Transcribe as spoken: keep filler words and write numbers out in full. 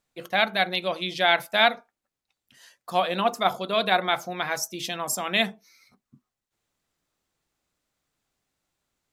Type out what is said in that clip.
دقیق‌تر، در نگاهی ژرف‌تر، کائنات و خدا در مفهوم هستی شناسانه